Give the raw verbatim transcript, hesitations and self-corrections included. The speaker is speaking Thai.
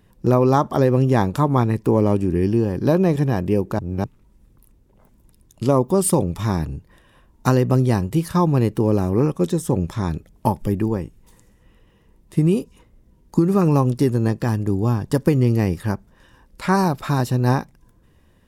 เรารับอะไรบางอย่างเข้ามาในตัวเราอยู่เรื่อยๆแล้วในขณะเดียวกันนะเราก็ส่งผ่านอะไรบางอย่างที่เข้ามาในตัวเราแล้วเราก็จะส่งผ่านออกไปด้วยทีนี้คุณฟังลองจินตนาการดูว่าจะเป็นยังไงครับถ้าภาชนะ